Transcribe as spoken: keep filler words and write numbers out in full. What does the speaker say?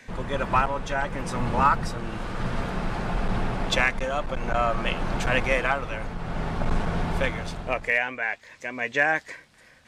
We'll get a bottle jack and some blocks and jack it up and uh, try to get it out of there. Figures. Okay, I'm back. Got my jack.